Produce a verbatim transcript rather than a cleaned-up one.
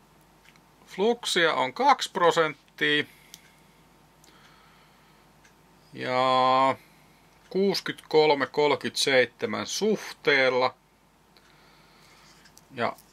Fluksia on kaksi prosenttia ja kuusikymmentäkolme kolmekymmentäseitsemän suhteella. Ja